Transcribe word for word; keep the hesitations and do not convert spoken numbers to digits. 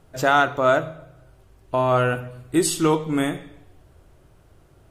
चार पर, और इस श्लोक में